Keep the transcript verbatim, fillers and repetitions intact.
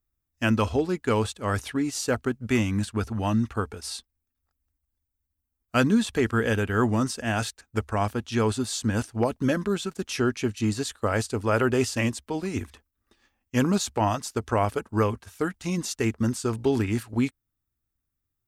and the Holy Ghost are three separate beings with one purpose. A newspaper editor once asked the prophet Joseph Smith what members of the Church of Jesus Christ of Latter-day Saints believed. In response, the prophet wrote thirteen statements of belief we